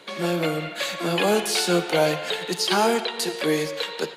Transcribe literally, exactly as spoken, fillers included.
My room, my world's so bright, it's hard to breathe, but